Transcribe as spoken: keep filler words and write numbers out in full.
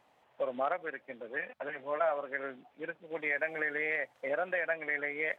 ஒரு மரபு இருக்கின்றது. அதே போல அவர்கள் இருக்கக்கூடிய இடங்களிலேயே, இறந்த இடங்களிலேயே